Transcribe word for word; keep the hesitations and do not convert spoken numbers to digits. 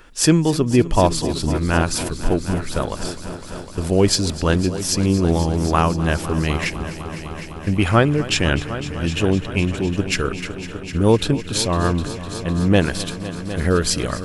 Symbols of the apostles in the Mass for Pope Marcellus. The voices blended, singing along loud in affirmation. And behind their chant, the vigilant angel of the Church, militant, disarmed, and menaced the heresiarch.